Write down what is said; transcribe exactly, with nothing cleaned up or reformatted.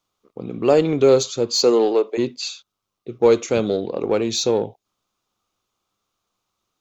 When the blinding dusk had settled a bit, the boy trembled at what he saw.